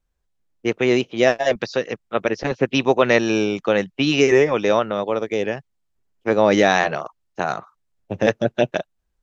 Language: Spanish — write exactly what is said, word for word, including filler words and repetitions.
Y después yo dije, ya empezó, eh, apareció ese tipo con el, con el tigre o león, no me acuerdo qué era. Fue como, ya no, chao.